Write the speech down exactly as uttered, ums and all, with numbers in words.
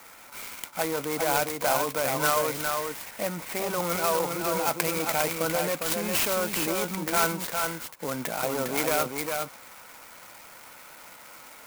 Ayurveda hat darüber hinaus Empfehlungen auch, wie du in Abhängigkeit von deiner Psyche leben kannst. Und Ayurveda